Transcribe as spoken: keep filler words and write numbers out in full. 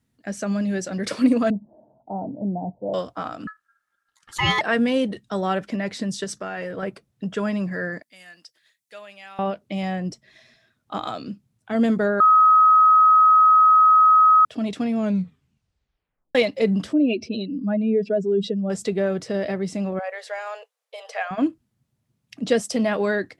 as someone who is under twenty-one, um, in Nashville, um, so I made a lot of connections just by, like, joining her and going out, and, um, I remember twenty twenty-one in in twenty eighteen, my New Year's resolution was to go to every single writers' round in town just to network